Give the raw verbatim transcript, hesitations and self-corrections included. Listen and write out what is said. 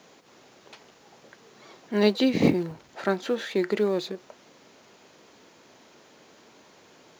найди фильм французские грезы